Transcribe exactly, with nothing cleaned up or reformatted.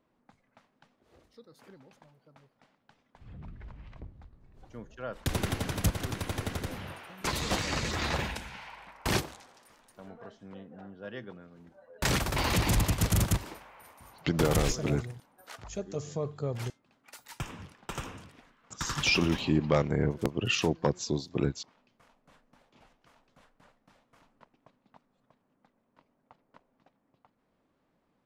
Что-то стримов на выходных. Почему вчера? Там мы просто не, не зареганы, но не... Пидорас, блядь. Shut the fuck up, блядь. Шлюхи ебаные, пришел подсус, блядь.